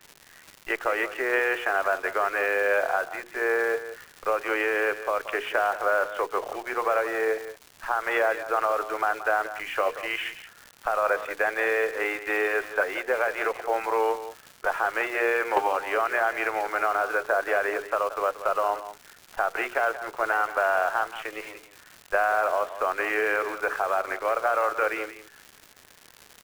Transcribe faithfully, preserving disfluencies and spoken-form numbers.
یکایک شنوندگان عزیز رادیوی پارک شهر و صبح خوبی رو برای همه عزیزان آرزومندم پیشاپیش فرارسیدن عید سعید قدیر و خم رو و همه موالیان امیرالمؤمنین حضرت علی علیه السلام تبریک عرض میکنم و همچنین در آستانه روز خبرنگار قرار داریم